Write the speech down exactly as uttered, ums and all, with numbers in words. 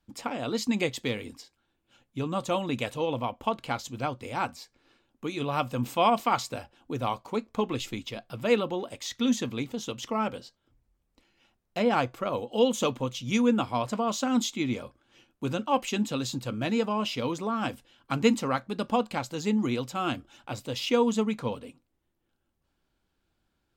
entire listening experience. You'll not only get all of our podcasts without the ads, but you'll have them far faster with our quick publish feature available exclusively for subscribers. A I Pro also puts you in the heart of our sound studio, with an option to listen to many of our shows live and interact with the podcasters in real time as the shows are recording.